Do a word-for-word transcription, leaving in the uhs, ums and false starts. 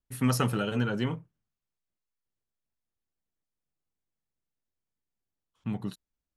في مثلا في الاغاني القديمه. ام كلثوم.